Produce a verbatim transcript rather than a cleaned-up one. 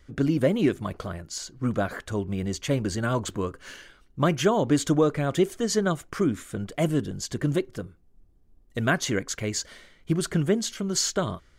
believe any of my clients, Rubach told me in his chambers in Augsburg. My job is to work out if there's enough proof and evidence to convict them. In Maciek's case, he was convinced from the start